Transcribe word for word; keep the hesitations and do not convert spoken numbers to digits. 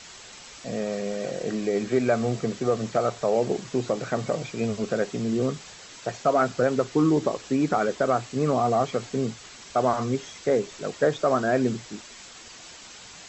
الفيلا ممكن بتبقى من ثلاث طوابق بتوصل ل خمسة وعشرين وثلاثين مليون، بس طبعا الكلام ده كله تقسيط على سبع سنين وعلى عشر سنين، طبعا مش كاش، لو كاش طبعا اقل بكتير.